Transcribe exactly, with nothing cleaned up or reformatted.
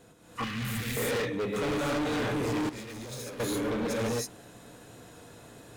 Les premières